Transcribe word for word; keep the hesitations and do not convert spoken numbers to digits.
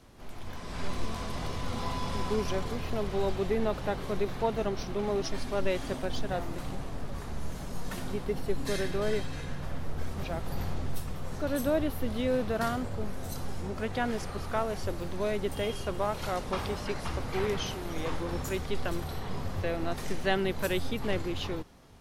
Дуже гучно було, будинок так ходив ходором, що думали, що складеться. Перший раз таки. Діти всі в коридорі. Жах. В коридорі сиділи до ранку. В укриття не спускалися, бо двоє дітей, собака, а поки всіх спакуєш, ну, якби в укритті там, це у нас підземний перехід найближчий.